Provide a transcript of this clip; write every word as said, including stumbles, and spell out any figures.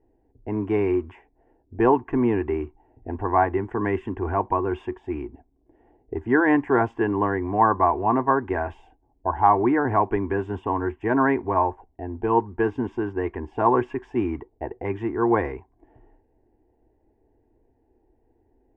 engage, build community, and provide information to help others succeed. If you're interested in learning more about one of our guests or how we are helping business owners generate wealth and build businesses they can sell or succeed at Exit Your Way,